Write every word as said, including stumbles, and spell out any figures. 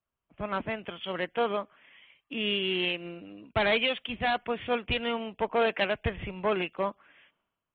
zona centro sobre todo, y para ellos quizá pues Sol tiene un poco de carácter simbólico,